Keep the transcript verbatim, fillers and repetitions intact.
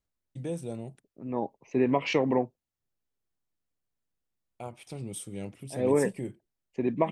Ils baisent là, non? Non, c'est les marcheurs blancs. Ah putain, je me souviens plus de ça. Eh Mais tu sais ouais, que c'est les